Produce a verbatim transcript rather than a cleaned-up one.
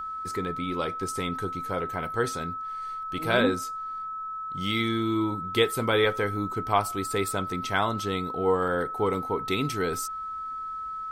is going to be like the same cookie cutter kind of person, because mm-hmm. you get somebody up there who could possibly say something challenging or quote unquote dangerous.